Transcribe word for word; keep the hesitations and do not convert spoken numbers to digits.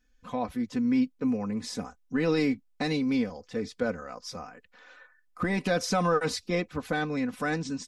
coffee to meet the morning sun. Really, any meal tastes better outside. Create that summer escape for family and friends and